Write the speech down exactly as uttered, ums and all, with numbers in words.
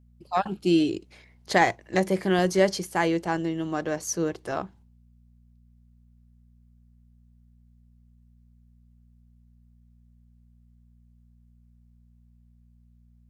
Conti, cioè, la tecnologia ci sta aiutando in un modo assurdo.